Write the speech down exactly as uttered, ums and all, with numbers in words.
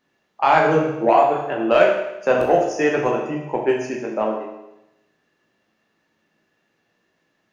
Aarlen, Wavre en Luik zijn de hoofdsteden van de tien provincies in België.